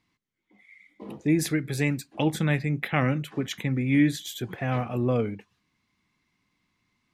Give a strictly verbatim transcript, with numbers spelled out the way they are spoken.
These represent alternating current which can be used to power a load.